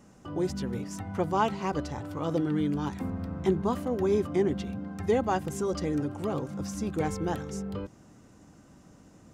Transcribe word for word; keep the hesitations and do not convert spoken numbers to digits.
Oyster reefs provide habitat for other marine life and buffer wave energy, thereby facilitating the growth of seagrass meadows.